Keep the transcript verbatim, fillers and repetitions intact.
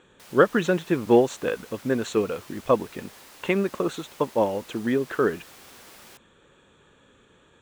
Representative Volstead of Minnesota, Republican, came the closest of all to real courage.